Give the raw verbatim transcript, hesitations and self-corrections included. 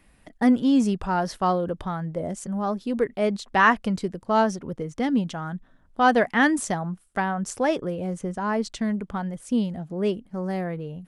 An uneasy pause followed upon this, and while Hubert edged back into the closet with his demijohn, Father Anselm frowned slightly as his eyes turned upon the scene of late hilarity.